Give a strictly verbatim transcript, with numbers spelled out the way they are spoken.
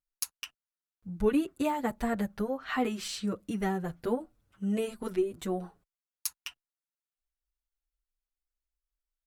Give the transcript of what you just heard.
Mbũri ya gatandatũ harĩ icio ithathatũ nĩ gũthĩnjwo.